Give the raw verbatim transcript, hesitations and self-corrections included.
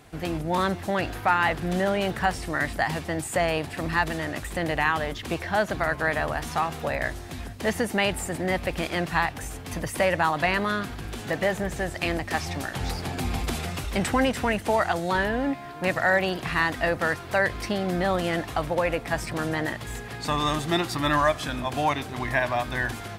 The one point five million customers that have been saved from having an extended outage because of our GridOS software. This has made significant impacts to the state of Alabama, the businesses, and the customers. In twenty twenty-four alone, we have already had over thirteen million avoided customer minutes. So those minutes of interruption avoided that we have out there